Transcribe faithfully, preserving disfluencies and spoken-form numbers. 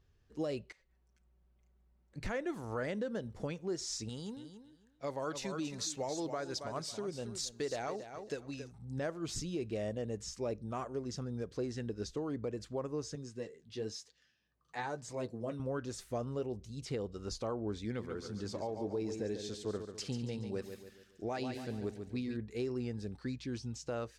like kind of random and pointless scene of R two being swallowed by this monster and then spit out that we never see again. And it's like not really something that plays into the story, but it's one of those things that just adds like one more just fun little detail to the Star Wars universe, and just all the ways that it's just sort of teeming with life and with weird aliens and creatures and stuff.